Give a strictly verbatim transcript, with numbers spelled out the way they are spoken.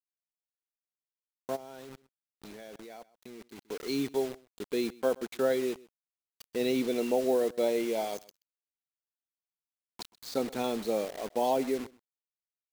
crime, you have the opportunity for evil to be perpetrated, and even a more of a, uh, sometimes a, a volume